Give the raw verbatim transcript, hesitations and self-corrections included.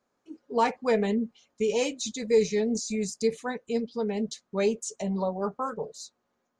Like women, the age divisions use different implement weights and lower hurdles.